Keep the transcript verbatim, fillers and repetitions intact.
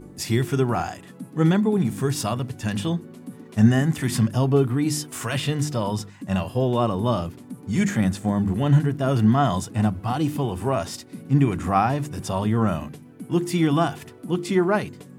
is here for the ride. Remember when you first saw the potential? And then through some elbow grease, fresh installs, and a whole lot of love, you transformed one hundred thousand miles and a body full of rust into a drive that's all your own. Look to your left, look to your right.